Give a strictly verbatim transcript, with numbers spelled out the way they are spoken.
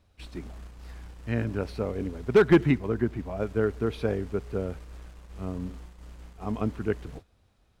And uh, so anyway, but they're good people. They're good people. I, they're they're saved, but uh, um, I'm unpredictable.